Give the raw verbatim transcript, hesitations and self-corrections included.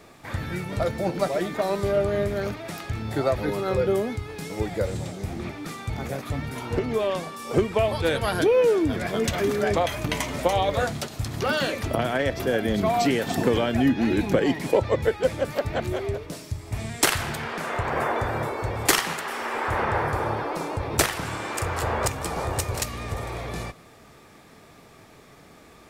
Why you calling me already now? Because I feel what I'm doing. Oh, we got it on. I got something. Who, uh, who bought that? Woo! Father? I asked that in jest because I knew who would pay for it.